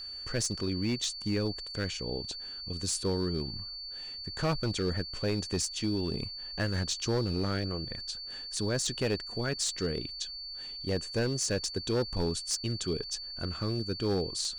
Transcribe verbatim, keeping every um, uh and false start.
presently reached the oak threshold of the storeroom. The carpenter had planed this duly, and had drawn a line on it, so as to get it quite straight. He had then set the doorposts into it, and hung the doors.